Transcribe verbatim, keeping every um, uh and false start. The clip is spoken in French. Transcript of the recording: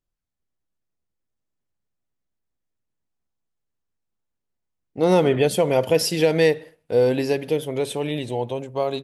Non, non, mais bien sûr, mais après, si jamais euh, les habitants qui sont déjà sur l'île, ils ont entendu parler